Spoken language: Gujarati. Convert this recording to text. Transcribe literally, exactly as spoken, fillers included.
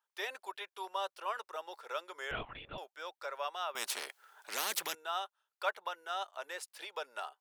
તેનકુટિટ્ટુમાં ત્રણ પ્રમુખ રંગ મેળવણીનો ઉપયોગ કરવામાં આવે છે: રાજબન્ના, કટબન્ના અને સ્થ્રીબન્ના.